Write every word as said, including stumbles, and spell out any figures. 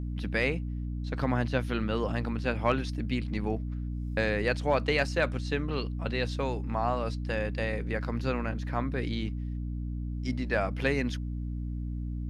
tilbage, så kommer han til at følge med, og han kommer til at holde et stabilt niveau. Øh, jeg tror, at det jeg ser på Simple, og det jeg så meget også, da, da vi har kommenteret nogle af hans kampe i, i de der play-ins,